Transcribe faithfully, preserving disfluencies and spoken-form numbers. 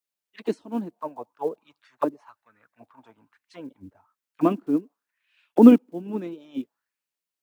이렇게 선언했던 것도 이 두 가지 사건의 공통적인 특징입니다. 그만큼 오늘 본문의 이